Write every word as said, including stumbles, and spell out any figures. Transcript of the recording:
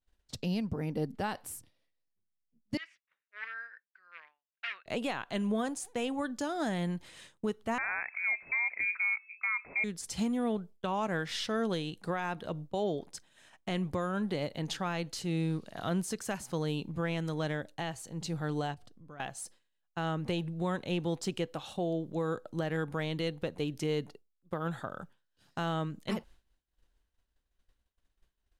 and branded. That's this poor girl. Oh, yeah. And once they were done with that, dude's ten-year-old daughter, Shirley, grabbed a bolt and burned it and tried to unsuccessfully brand the letter S into her left breast. Um, they weren't able to get the whole word letter branded, but they did burn her. Um, and I-